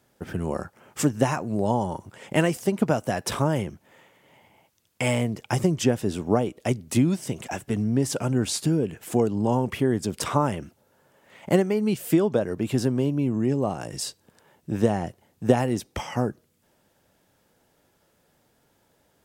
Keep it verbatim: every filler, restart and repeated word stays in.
entrepreneur for that long. And I think about that time, and I think Jeff is right. I do think I've been misunderstood for long periods of time. And it made me feel better because it made me realize that that is part